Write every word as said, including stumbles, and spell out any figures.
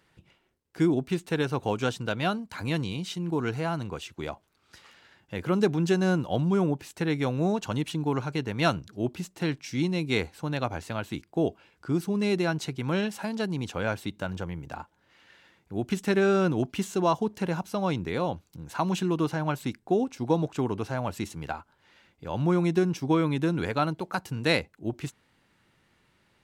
그 오피스텔에서 거주하신다면 당연히 신고를 해야 하는 것이고요. 그런데 문제는 업무용 오피스텔의 경우 전입신고를 하게 되면 오피스텔 주인에게 손해가 발생할 수 있고 그 손해에 대한 책임을 사연자님이 져야 할 수 있다는 점입니다. 오피스텔은 오피스와 호텔의 합성어인데요. 사무실로도 사용할 수 있고 주거 목적으로도 사용할 수 있습니다. 업무용이든 주거용이든 외관은 똑같은데 오피스